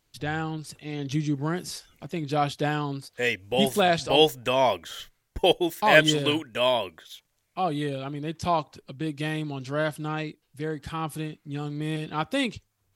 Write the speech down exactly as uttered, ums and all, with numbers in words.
Downs and Juju Brents. I think Josh Downs. Hey, both both off. dogs, both oh, absolute yeah. dogs. Oh yeah, I mean they talked a big game on draft night. Very confident young men. I think